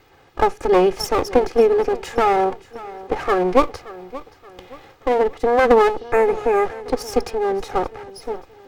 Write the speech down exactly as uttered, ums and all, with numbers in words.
of the leaf, so it's going to leave a little trail behind it. I'm going to put another one over here, just sitting on top. So